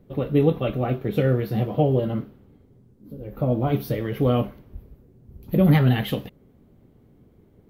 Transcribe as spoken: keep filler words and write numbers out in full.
They look like life preservers and have a hole in them. So they're called lifesavers. Well, I don't have an actual